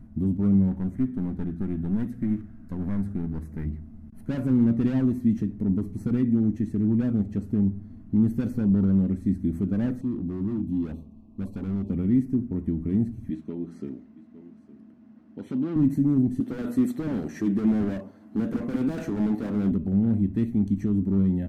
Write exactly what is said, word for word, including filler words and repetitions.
до збройного конфлікту на території Донецької та Луганської областей. Вказані матеріали свідчать про безпосередню участь регулярних частин Міністерства оборони Російської Федерації у бойових діях на стороні терористів проти українських військових сил. Особливий цинізм ситуації в тому, що йде мова не про передачу гуманітарної допомоги, техніки чи озброєння,